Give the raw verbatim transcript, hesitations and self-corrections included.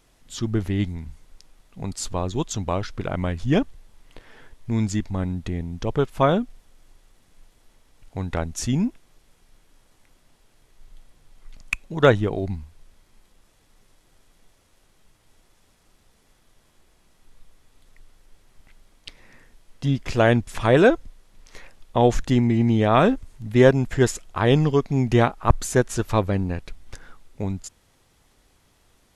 zu bewegen. Und zwar so zum Beispiel einmal hier. Nun sieht man den Doppelpfeil und dann ziehen. Oder hier oben. Die kleinen Pfeile auf dem Lineal werden fürs Einrücken der Absätze verwendet. Und